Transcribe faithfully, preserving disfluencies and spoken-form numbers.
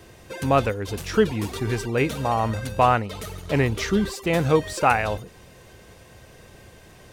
Mother is a tribute to his late mom, Bonnie, and in true Stanhope style,